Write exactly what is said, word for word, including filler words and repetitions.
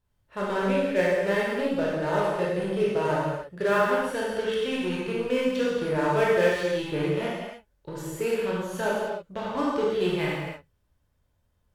हमारी फ्रंटलाइन में बदलाव करने के बाद ग्राहक संतुष्टि रेटिंग में जो गिरावट दर्ज की गई है, उससे हम सब बहुत दुखी हैं।